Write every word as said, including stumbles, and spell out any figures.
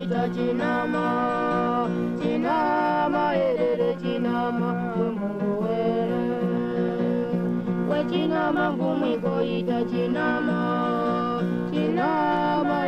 Chinama, Chinama, Ere Chinama, Gumuwe. We Chinama, Gumi, Goita Chinama, Chinama.